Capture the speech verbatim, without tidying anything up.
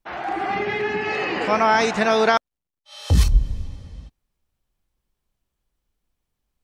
この相手の裏